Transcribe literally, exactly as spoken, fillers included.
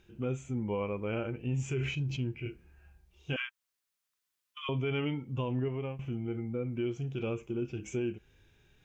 Bilmezsin bu arada yani Inception çünkü. Yani o dönemin damga vuran filmlerinden diyorsun ki rastgele çekseydim.